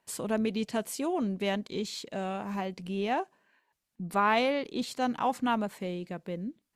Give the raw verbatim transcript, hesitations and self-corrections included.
oder Meditation, während ich äh, halt gehe, weil ich dann aufnahmefähiger bin.